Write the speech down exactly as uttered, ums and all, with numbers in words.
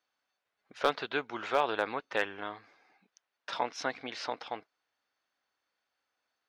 vingt-deux boulevard de la Motelle, trente-cinq mille cent trente